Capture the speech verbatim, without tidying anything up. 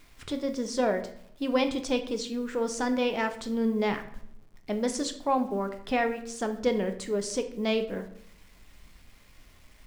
After the dessert, he went to take his usual Sunday afternoon nap, and Missus Kronborg carried some dinner to a sick neighbor.